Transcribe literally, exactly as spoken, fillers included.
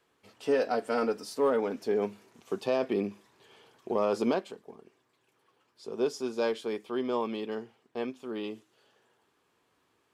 kit I found at the store I went to for tapping was a metric one. So this is actually a three millimeter M three